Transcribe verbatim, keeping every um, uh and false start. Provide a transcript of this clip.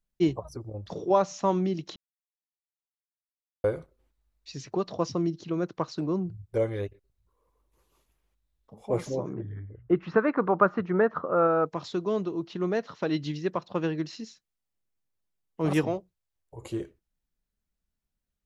par seconde. trois cent mille kilomètres. Ouais. C'est quoi trois cent mille kilomètres par seconde? Dinguerie. Franchement. Et tu savais que pour passer du mètre euh, par seconde au kilomètre, fallait diviser par trois virgule six environ? Ah, ok.